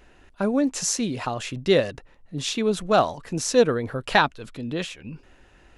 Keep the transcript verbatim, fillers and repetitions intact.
I went to see how she did, and she was well considering her captive condition.